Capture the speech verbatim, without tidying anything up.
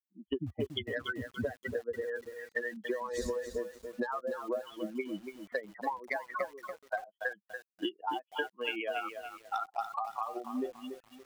just taking every second of it in and enjoying it. And now they're rushing me, saying, "Come on, we got to go faster." I certainly, uh, I, I will miss